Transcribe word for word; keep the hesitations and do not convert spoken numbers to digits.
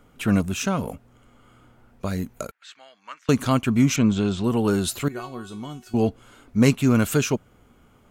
turn of the show. By uh, small monthly contributions as little as three dollars a month will make you an official